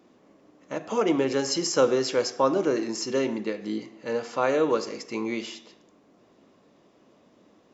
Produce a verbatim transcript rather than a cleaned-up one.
Airport Emergency Service responded to the incident immediately and the fire was extinguished.